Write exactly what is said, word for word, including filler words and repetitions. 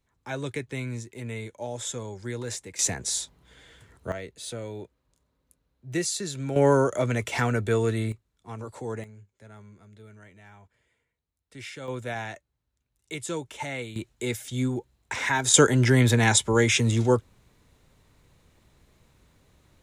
I look at things in a also realistic sense, right? So this is more of an accountability on recording that I'm I'm doing right now to show that it's okay if you have certain dreams and aspirations, you work